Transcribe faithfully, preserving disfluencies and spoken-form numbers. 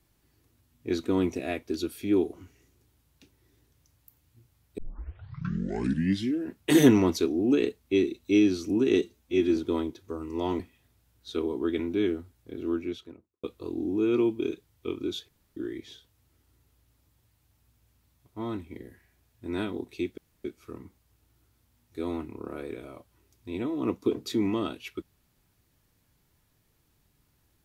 is going to act as a fuel. Light easier, and once it lit, it is lit, it is going to burn longer. So what we're going to do is we're just going to put a little bit of this grease on here, and that will keep it from going right out. And you don't want to put too much, but